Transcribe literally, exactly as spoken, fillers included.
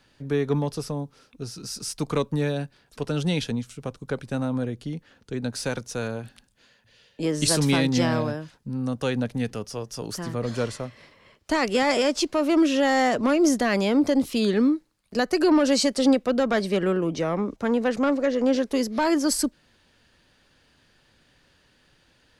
jakby jego moce są stukrotnie potężniejsze niż w przypadku Kapitana Ameryki, to jednak serce jest i sumienie, no to jednak nie to, co, co u tak. Steve'a Rogersa. Tak, ja, ja ci powiem, że moim zdaniem ten film, dlatego może się też nie podobać wielu ludziom, ponieważ mam wrażenie, że tu jest bardzo subtelny